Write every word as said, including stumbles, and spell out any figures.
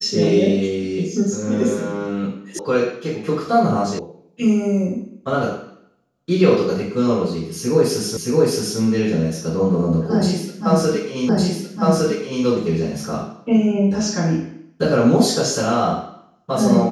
し、うーん、これ結構極端な話ええ。ま、なんか、医療とかテクノロジーってすごいすすすごい進んでるじゃないですか、どんどんどんどん、こう、ちはい、はい、関数的にちはい、はい。関数的に伸びてるじゃないですか。ええ、確かに。だからもしかしたら、ま、その、はい。